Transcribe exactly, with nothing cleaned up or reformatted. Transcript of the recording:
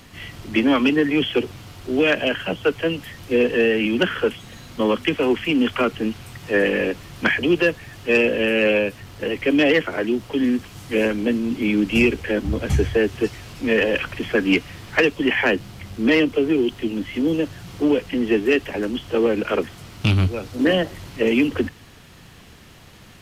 بنوع من اليسر، وخاصة يلخص مواقفه في نقاط محدودة كما يفعل كل من يدير مؤسسات اقتصادية. على كل حال ما ينتظره التونسيون هو إنجازات على مستوى الأرض، وهنا يمكن